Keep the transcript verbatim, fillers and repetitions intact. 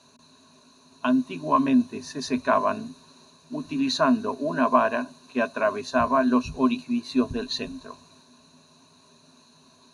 Antiguamente se secaban utilizando una vara que atravesaba los orificios del centro.